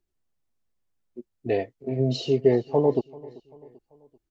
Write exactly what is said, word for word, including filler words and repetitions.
네, 음식의 선호도,